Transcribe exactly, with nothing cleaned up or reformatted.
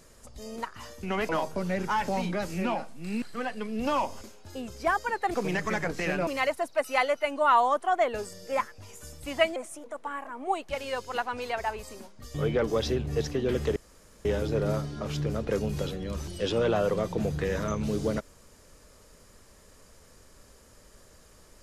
Nada. No me no. poner ah, pongas. Sí. No, no, no, no. Y ya para terminar, combina con la cartera. Para terminar este especial le tengo a otro de los grandes. Sí, señorcito Parra, muy querido por la familia Bravísimo. Oiga, alguacil, es que yo le quería hacer a, a usted una pregunta, señor. Eso de la droga como que deja muy buena